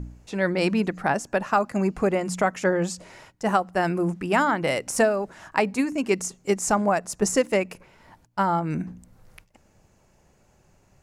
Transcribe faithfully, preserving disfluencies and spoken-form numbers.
or maybe depressed, but how can we put in structures to help them move beyond it? So I do think it's it's somewhat specific. Um,